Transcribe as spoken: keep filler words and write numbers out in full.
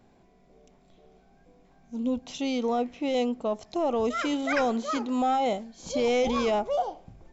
внутри лапенко второй сезон седьмая серия